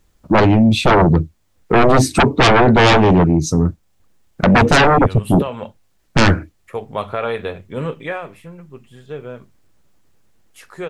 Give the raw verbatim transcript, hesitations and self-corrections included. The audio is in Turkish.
gibi bir şey oldu. Öncesi çok daha böyle doğal geliyordu insana. Ya Batı da çok Yunus iyi. da mı Heh, çok makaraydı. Yunus ya şimdi bu dizide ben çıkıyor